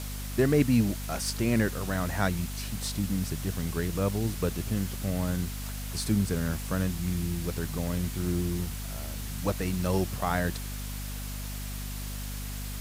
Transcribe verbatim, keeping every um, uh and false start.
there may be a standard around how you teach students at different grade levels, but depends upon the students that are in front of you, what they're going through, uh, what they know prior to